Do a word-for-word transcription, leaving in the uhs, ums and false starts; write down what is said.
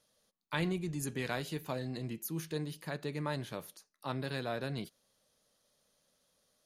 Einige dieser Bereiche fallen in die Zuständigkeit der Gemeinschaft, andere leider nicht.